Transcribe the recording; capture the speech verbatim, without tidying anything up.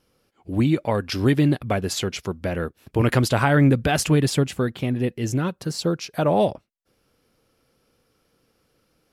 We are driven by the search for better. But when it comes to hiring, the best way to search for a candidate is not to search at all.